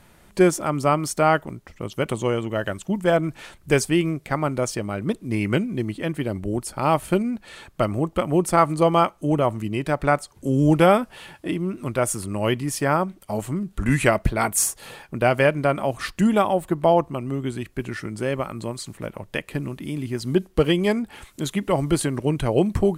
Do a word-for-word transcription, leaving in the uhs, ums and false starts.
es am Samstag und das Wetter soll ja sogar ganz gut werden. Deswegen kann man das ja mal mitnehmen, nämlich entweder im Bootshafen, beim Bootshafen Sommer oder auf dem Vineta-Platz oder eben, und das ist neu dieses Jahr, auf dem Blücherplatz. Und da werden dann auch Stühle aufgebaut. Man möge sich bitte schön selber ansonsten vielleicht auch Decken und ähnliches mitbringen. Es gibt auch ein bisschen rundherum Programm.